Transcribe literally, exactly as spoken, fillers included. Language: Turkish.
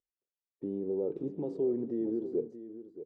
Bin yılı var. İlk masa oyunu diyebiliriz ya.